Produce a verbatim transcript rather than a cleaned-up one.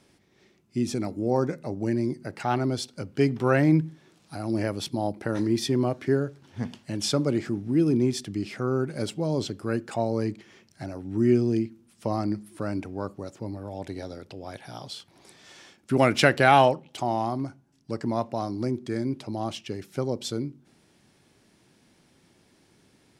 He's an award-winning economist, a big brain. I only have a small paramecium up here, and somebody who really needs to be heard, as well as a great colleague and a really fun friend to work with when we're all together at the White House. If you want to check out Tom, look him up on LinkedIn, Tomas J. Philipson.